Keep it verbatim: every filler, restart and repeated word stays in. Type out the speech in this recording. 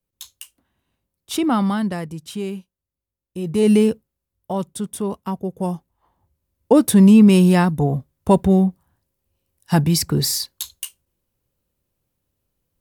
Chimamanda Adichie edela ọtụtụ akwụkwọ, otu n'ime ya bụ Purple Hibiscus.